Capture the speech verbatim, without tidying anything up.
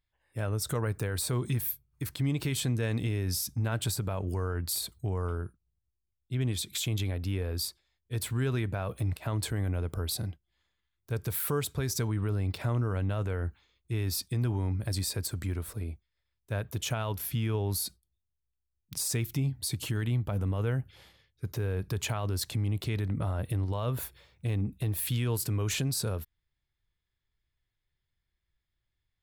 Yeah, let's go right there. So if if communication then is not just about words or even just exchanging ideas, it's really about encountering another person. That the first place that we really encounter another is in the womb, as you said so beautifully, that the child feels safety, security by the mother, that the, the child is communicated uh, in love and, and feels the emotions of